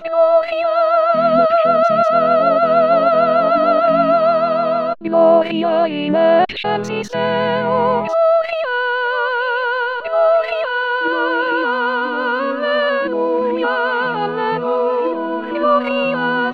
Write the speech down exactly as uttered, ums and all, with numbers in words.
Gloria in excelsis Deo. Gloria, Gloria, Alleluia, Alleluia, Gloria.